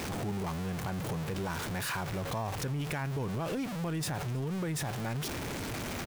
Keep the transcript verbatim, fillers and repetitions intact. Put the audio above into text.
คุณหวังเงินปันผลเป็นหลักนะครับแล้วก็จะมีการบ่นว่าเอ้ยบริษัทนู้นบริษัทนั้น